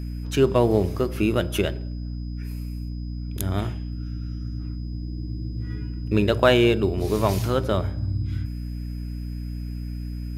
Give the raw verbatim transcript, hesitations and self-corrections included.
chưa bao gồm cước phí vận chuyển. Đó. Mình đã quay đủ một cái vòng thớt rồi.